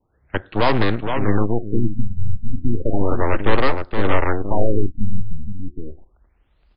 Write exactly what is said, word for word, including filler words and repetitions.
Actualment, només es conserven les de la torre i l'arrencada del